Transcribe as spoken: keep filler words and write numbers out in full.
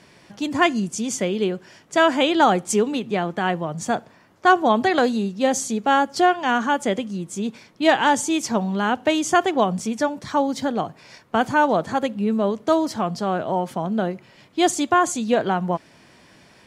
見他兒子死了，就起來剿滅猶大王室。但王的女兒約示巴將亞哈謝的兒子約阿斯從那被殺的王子中偷出來，把他和他的乳母都藏在臥房裏。約示巴是約蘭王